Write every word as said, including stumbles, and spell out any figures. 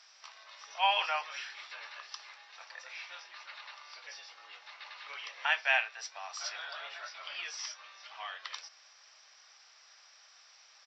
Oh no. Okay. I'm bad at this boss too. He is hard.